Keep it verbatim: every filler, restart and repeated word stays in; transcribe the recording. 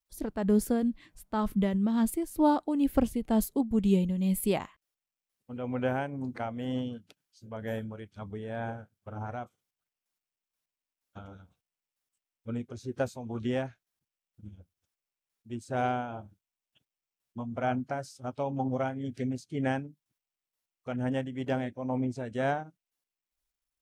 serta dosen, staf, dan mahasiswa Universitas Ubudiyah Indonesia. Mudah-mudahan kami sebagai murid Abuyah berharap uh, Universitas Ubudiyah bisa memberantas atau mengurangi kemiskinan, bukan hanya di bidang ekonomi saja,